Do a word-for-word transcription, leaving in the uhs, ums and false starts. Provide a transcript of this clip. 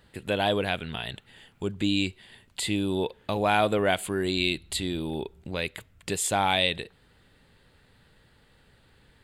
that I would have in mind would be to allow the referee to like decide